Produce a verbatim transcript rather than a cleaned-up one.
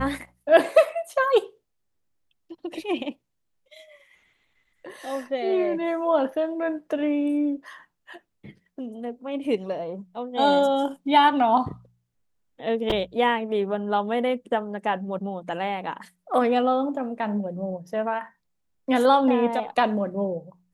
อ่ะเออใช่โอเคโอเคอยู่ในหมวดเครื่องดนตรีนึกไม่ถึงเลยโอเคเออยากเนาะโอเคยากดีมันเราไม่ได้จำกัดหมวดหมู่แต่แรกอ่ะโอ้ยงั้นเราต้องจำกันหมวดหมู่ใช่ปะงั้นรอบใช่นี้จำกันหมวดหมู่